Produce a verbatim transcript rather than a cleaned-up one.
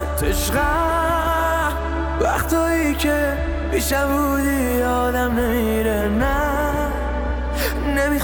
عشقم وقتایی که پیشم بودی یادم نمیره، نه نمیخوام